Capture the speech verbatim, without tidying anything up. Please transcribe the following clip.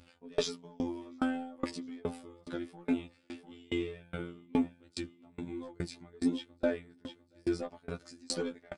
Я сейчас был в октябре в Калифорнии, и ну, эти, там много этих магазинчиков, да, и везде запах. Это, кстати, история такая.